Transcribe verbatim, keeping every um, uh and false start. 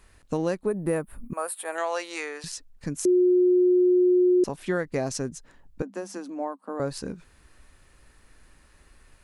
The liquid dip most generally used consists of sulfuric acids, but this is more corrosive.